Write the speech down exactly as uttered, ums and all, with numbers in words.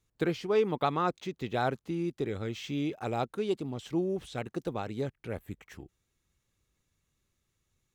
ترٛیٚشوَے مقامات چھِ تجارتی تہٕ رہٲئشی علاقہٕ ییٚتہِ مصروٗف سڑکہٕ تہٕ واریٛاہ ٹریفک چھُ۔